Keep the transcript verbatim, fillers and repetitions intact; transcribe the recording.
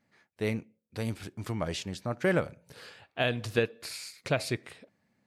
then the inf- information is not relevant. And that classic